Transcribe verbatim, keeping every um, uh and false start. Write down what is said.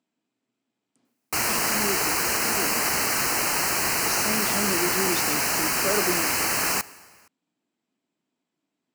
the same time that we do these things, it's incredibly